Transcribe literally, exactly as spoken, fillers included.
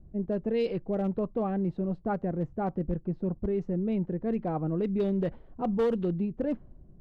trentatré e quarantotto anni sono state arrestate perché sorprese mentre caricavano le bionde a bordo di tre